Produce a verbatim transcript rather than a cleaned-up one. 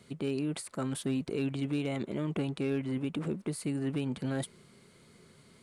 It, it comes with eight G B RAM and twenty-eight G B to fifty-six G B internal